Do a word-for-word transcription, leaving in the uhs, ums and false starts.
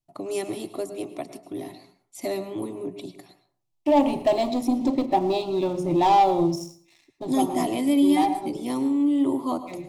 La comida de México es bien particular. Se ve muy, muy rica. Claro, Italia yo siento que también los helados, los No, Italia famosos sería, helados. sería un lujote.